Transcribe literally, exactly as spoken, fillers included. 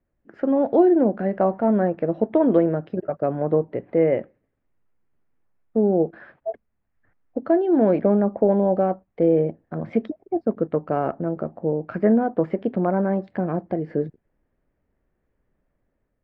そのオイルのおかげかわかんないけど、ほとんど今、嗅覚が戻ってて、そう、他にもいろんな効能があって、あの咳喘息とか、なんかこう、風邪の後、咳止まらない期間あったりする。